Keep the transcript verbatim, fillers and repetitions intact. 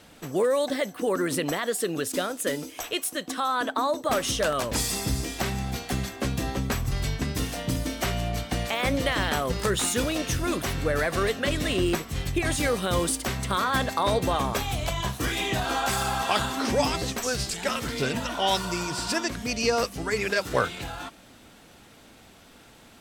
World headquarters in Madison, Wisconsin, it's the Todd Alba Show. And now, pursuing truth wherever it may lead, here's your host, Todd Alba. Across Wisconsin on the Civic Media Radio Network.